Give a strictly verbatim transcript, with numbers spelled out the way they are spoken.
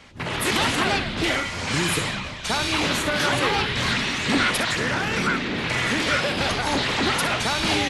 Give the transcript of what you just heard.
神に従え。